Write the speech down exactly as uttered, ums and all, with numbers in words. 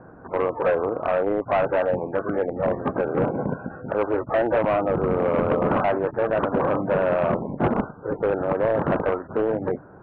குறைவு. ஆகவே பாடசாலையின் இந்த பிள்ளைகளுமே இருக்கிறது. அதுக்கு பயங்கரமான ஒரு காரியத்தை தனது சொந்த விஷயங்களோட கட்டவிழ்த்து இந்த